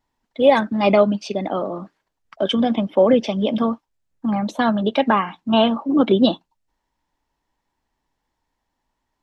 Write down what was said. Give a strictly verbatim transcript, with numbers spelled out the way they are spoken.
Thế là ngày đầu mình chỉ cần ở ở trung tâm thành phố để trải nghiệm thôi. Ngày hôm sau mình đi Cát Bà, nghe cũng hợp lý nhỉ?